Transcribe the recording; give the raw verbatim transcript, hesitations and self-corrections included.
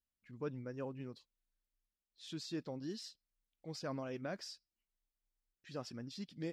Tu le vois d'une manière ou d'une autre. Ceci étant dit, concernant l'IMAX, putain, c'est magnifique, mais